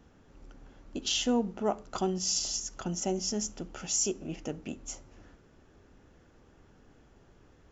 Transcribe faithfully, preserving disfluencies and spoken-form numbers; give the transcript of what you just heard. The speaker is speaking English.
it showed broad cons consensus to proceed with the bid